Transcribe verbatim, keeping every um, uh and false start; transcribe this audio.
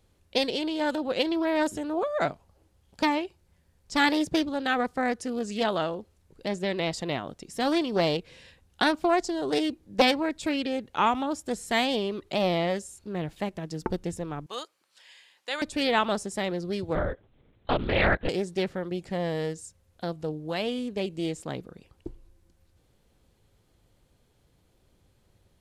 in any other anywhere else in the world. Okay? Chinese people are not referred to as yellow as their nationality. So anyway, unfortunately, they were treated almost the same as, matter of fact, I just put this in my book. They were treated almost the same as we were. America is different because of the way they did slavery.